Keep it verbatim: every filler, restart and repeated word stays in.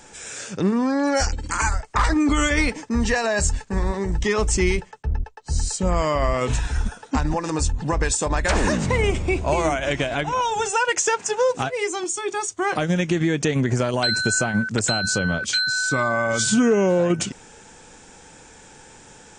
Mm, angry, jealous, mm, guilty, sad. And one of them was rubbish, so I'm like, oh. All right, okay. I'm, oh, was that acceptable? Please, I, I'm so desperate. I'm going to give you a ding because I liked the sang, the sad so much. Sad. Sad.